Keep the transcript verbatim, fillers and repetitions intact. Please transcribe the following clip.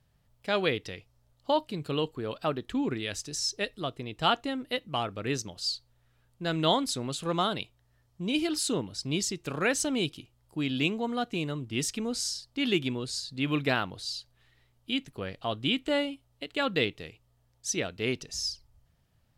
Cavete, hoc in colloquio audituri estis, et latinitatem et barbarismos. Nam non sumus Romani, nihil sumus nisi tres amici, qui linguam Latinum discimus, diligimus, divulgamus. Itque audite et gaudete, si audetis.